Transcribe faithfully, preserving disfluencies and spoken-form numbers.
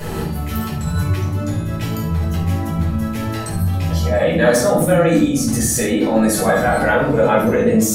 Okay, now it's not very easy to see on this white background, but I've written in